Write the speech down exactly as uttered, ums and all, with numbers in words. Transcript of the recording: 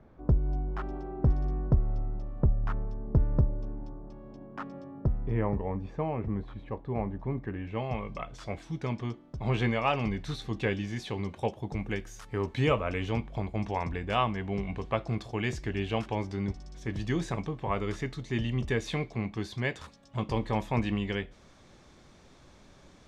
Et en grandissant, je me suis surtout rendu compte que les gens euh, bah, s'en foutent un peu. En général, on est tous focalisés sur nos propres complexes. Et au pire, bah, les gens te prendront pour un blédard, mais bon, on peut pas contrôler ce que les gens pensent de nous. Cette vidéo, c'est un peu pour adresser toutes les limitations qu'on peut se mettre en tant qu'enfant d'immigrés.